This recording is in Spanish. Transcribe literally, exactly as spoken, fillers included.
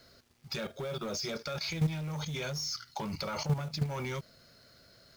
de acuerdo a ciertas genealogías, contrajo matrimonio